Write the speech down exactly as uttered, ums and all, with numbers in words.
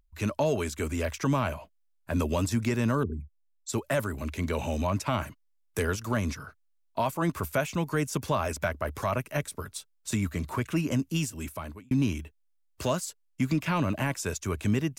can always go the extra mile, and the ones who get in early so everyone can go home on time. There's Grainger, offering professional-grade supplies backed by product experts so you can quickly and easily find what you need. Plus, you can count on access to a committed